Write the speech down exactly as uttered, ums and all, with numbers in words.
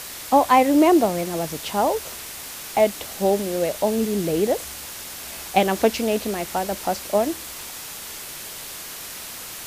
Oh, I remember when I was a child, at home we were only ladies, and unfortunately my father passed on.